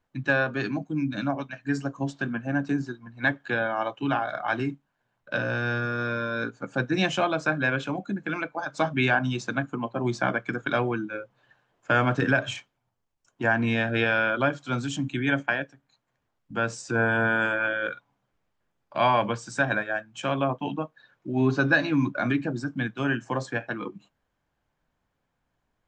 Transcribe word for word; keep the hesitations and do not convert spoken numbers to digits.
انت ب... ممكن نقعد نحجز لك هوستل من هنا، تنزل من هناك آه، على طول ع- عليه. آه، ف- فالدنيا ان شاء الله سهله يا باشا. ممكن نكلم لك واحد صاحبي يعني يستناك في المطار ويساعدك كده في الاول، آه، فما تقلقش. يعني هي لايف ترانزيشن كبيره في حياتك، بس اه آه، بس سهله يعني ان شاء الله هتقضى. وصدقني امريكا بالذات من الدول اللي الفرص فيها حلوه قوي.